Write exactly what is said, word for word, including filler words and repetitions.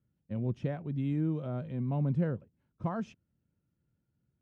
and we'll chat with you uh, in momentarily. Car